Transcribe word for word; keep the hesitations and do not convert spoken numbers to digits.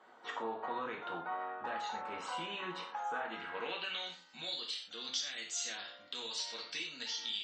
колориту. Дачники сіють, садять городину. Молодь долучається до спортивних і